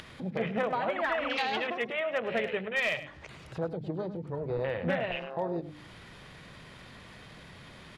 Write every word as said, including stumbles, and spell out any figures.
많이 아닌가요? 민영 씨 게임을 잘 못하기 때문에 제가 좀 기분이 좀 그런 게 네. 어,